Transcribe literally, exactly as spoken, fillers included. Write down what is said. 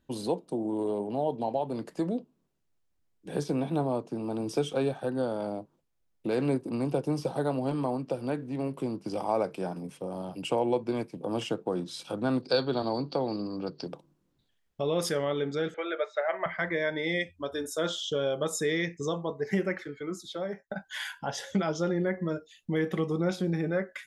بالظبط، و- ونقعد مع بعض نكتبه، بحيث ان احنا ما, ت- ما ننساش اي حاجة. لان ان انت هتنسى حاجة مهمة وانت هناك دي ممكن تزعلك يعني. فان شاء الله الدنيا تبقى ماشية كويس. خلينا نتقابل انا وانت ونرتبها. خلاص يا معلم زي الفل، بس اهم حاجه يعني ايه ما تنساش، آه، بس ايه تظبط دنيتك في الفلوس شويه عشان عشان هناك ما, ما يطردوناش من هناك.